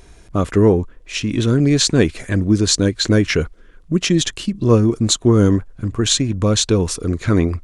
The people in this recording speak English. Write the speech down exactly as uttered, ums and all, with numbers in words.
After all, she is only a snake, and with a snake's nature, which is to keep low and squirm and proceed by stealth and cunning.